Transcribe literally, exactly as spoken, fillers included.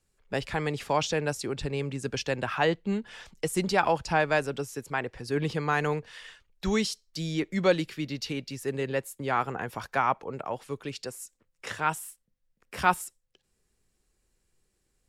Weil ich kann mir nicht vorstellen, dass die Unternehmen diese Bestände halten. Es sind ja auch teilweise, das ist jetzt meine persönliche Meinung, durch die Überliquidität, die es in den letzten Jahren einfach gab und auch wirklich das krass, krass